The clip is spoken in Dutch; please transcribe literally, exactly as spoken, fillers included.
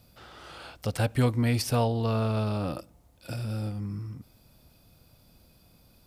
Dat heb je ook meestal... Uh, um,